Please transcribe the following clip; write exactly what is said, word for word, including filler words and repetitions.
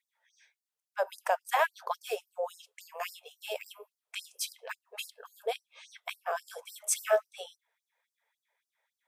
Và mình cảm giác như có thể ngồi cả ngày để nghe anh kể chuyện lại mệt luôn đấy. Anh nói ở Nha Trang thì